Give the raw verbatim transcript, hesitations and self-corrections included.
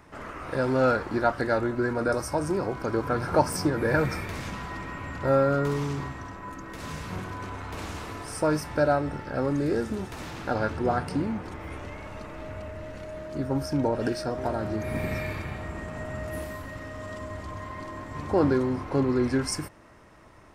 Ela irá pegar o emblema dela sozinha. Opa, deu pra ver a calcinha dela. Hum, só esperar ela mesmo. Ela vai pular aqui. E vamos embora, deixar ela paradinha. Quando, eu, quando o laser se